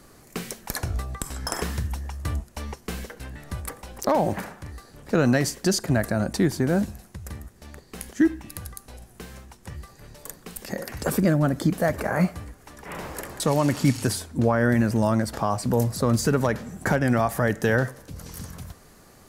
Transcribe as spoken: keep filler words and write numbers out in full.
Oh, got a nice disconnect on it too, see that? Okay, definitely gonna wanna keep that guy. So I wanna keep this wiring as long as possible. So instead of like cutting it off right there,